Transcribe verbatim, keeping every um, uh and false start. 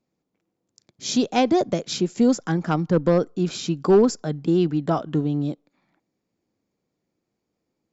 she added that she feels uncomfortable if she goes a day without doing it